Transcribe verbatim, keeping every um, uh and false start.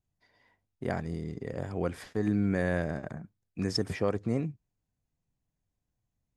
يعني هو الفيلم آه، نزل في شهر اتنين.